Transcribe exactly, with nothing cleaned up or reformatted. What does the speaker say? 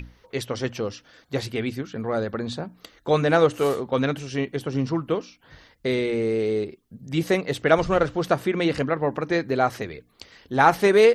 estos hechos Jasikevičius en rueda de prensa, condenado esto, condenando estos, estos insultos, eh, dicen, esperamos una respuesta firme y ejemplar por parte de la A C B. La A C B